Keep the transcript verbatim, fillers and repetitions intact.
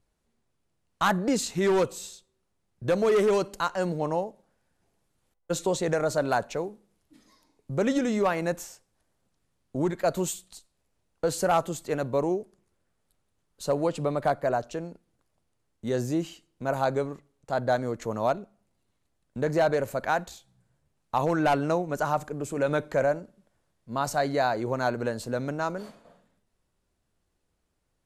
አዲስ ህይወት ደሞ የህይወት ጣዕም ሆኖ ክርስቶስ የደረሰላቸው በልዩ ልዩ አይነት ውድቀት ውስጥ እስራት ውስጥ የነበሩ ሰዎች በመካከላችን የዚህ መርሃ ግብር ታዳሚዎች ሆነዋል እንደ እግዚአብሔር ፈቃድ አሁን ላልነው መጽሐፍ ቅዱሱ ለመከረን ማሳያ ይሆናል ብለን ስለምናምን